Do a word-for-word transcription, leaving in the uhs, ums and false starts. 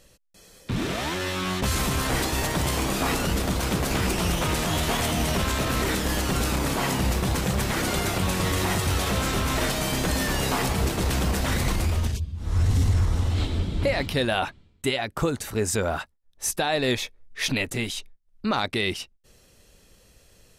Hairkiller, der Kultfriseur. Stylisch, schnittig, mag ich.